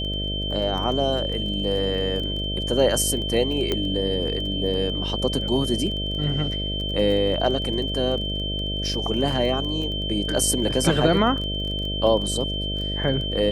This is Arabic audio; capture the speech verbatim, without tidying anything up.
آه على ال ابتدى يقسم تاني محطات الجهد دي. آه قالك ان انت شغلها يعني بيتقسم لكذا حاجة. استخدامها اه بالظبط. حلو. آه